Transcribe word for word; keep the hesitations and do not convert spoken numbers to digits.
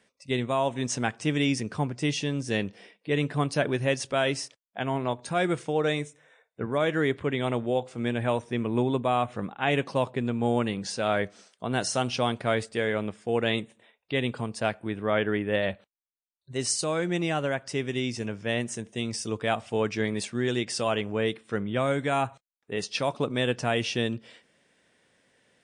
to get involved in some activities and competitions and get in contact with Headspace. And on October fourteenth, the Rotary are putting on a walk for mental health in Mooloolaba from eight o'clock in the morning. So on that Sunshine Coast area on the fourteenth, get in contact with Rotary there. There's so many other activities and events and things to look out for during this really exciting week, from yoga, there's chocolate meditation.